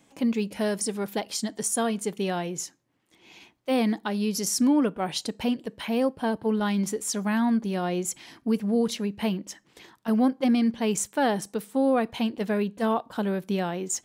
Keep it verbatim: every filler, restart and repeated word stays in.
secondary curves of reflection at the sides of the eyes. Then I use a smaller brush to paint the pale purple lines that surround the eyes with watery paint. I want them in place first before I paint the very dark colour of the eyes.